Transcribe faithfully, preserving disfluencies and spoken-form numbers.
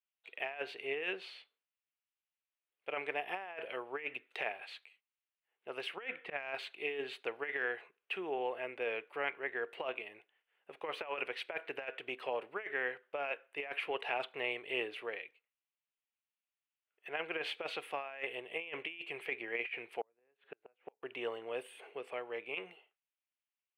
as is, but I'm going to add a rig task. Now this rig task is the rigger tool and the grunt rigger plugin. Of course, I would have expected that to be called rigger, but the actual task name is rig. And I'm going to specify an A M D configuration for this, because that's what we're dealing with with our rigging.